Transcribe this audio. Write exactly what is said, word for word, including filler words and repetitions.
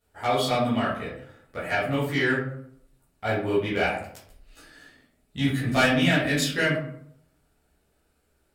house on the market. But have no fear, I will be back. You can find me on Instagram